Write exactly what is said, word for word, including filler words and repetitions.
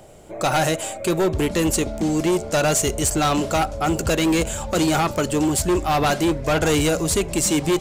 कहा है कि वो ब्रिटेन से पूरी तरह से इस्लाम का अंत करेंगे और यहाँ पर जो मुस्लिम आबादी बढ़ रही है उसे किसी भी